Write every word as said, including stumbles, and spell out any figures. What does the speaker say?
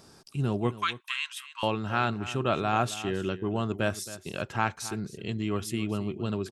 you know, we're quite dangerous with ball in hand. We showed that last year. Like, we're one of the best attacks in, in the U R C when we when it was